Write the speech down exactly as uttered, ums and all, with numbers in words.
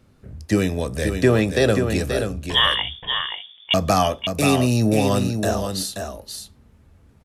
doing what they're doing. doing. What they're they, don't doing. Give they don't give a about, about anyone, anyone else. else.